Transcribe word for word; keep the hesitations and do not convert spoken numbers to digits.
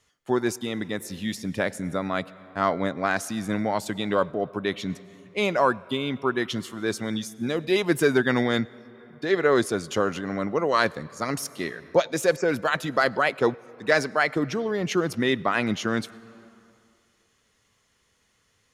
for this game against the Houston Texans, unlike how it went last season. We'll also get into our bold predictions and our game predictions for this one. You know, David says they're going to win. David always says the Chargers are going to win. What do I think? Because I'm scared. But this episode is brought to you by Brightco. The guys at Brightco Jewelry Insurance made buying insurance